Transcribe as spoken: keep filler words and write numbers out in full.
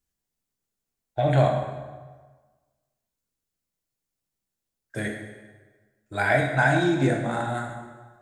唐朝。对，来难一点吗？